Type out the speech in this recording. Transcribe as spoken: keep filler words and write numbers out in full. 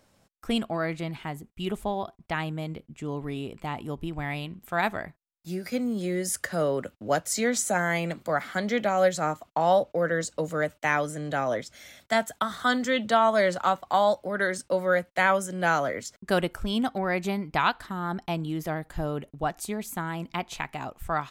Clean Origin has beautiful diamond jewelry that you'll be wearing forever. You can use code What's Your Sign for one hundred dollars off all orders over one thousand dollars. That's one hundred dollars off all orders over one thousand dollars. Go to clean origin dot com and use our code What's Your Sign at checkout for